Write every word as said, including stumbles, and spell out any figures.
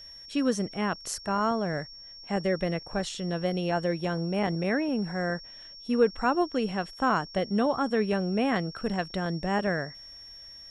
She was an apt scholar. Had there been a question of any other young man marrying her, he would probably have thought that no other young man could have done better.